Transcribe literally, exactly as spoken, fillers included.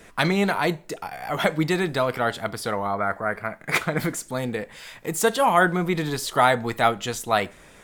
I mean, I, I we did a Delicate Arch episode a while back where I kind of, kind of explained it. It's such a hard movie to describe without just like